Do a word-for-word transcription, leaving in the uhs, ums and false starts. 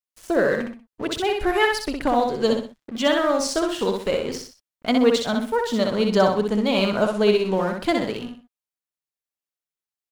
Third, which may perhaps be called the general social phase, and which unfortunately dealt with the name of Lady Laura Kennedy.